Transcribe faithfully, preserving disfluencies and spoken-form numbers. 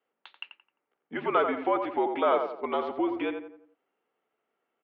If una be forty for class, una suppose get